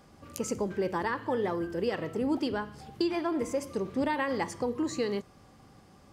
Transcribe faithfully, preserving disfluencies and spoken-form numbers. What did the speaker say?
que se completará con la auditoría retributiva y de donde se estructurarán las conclusiones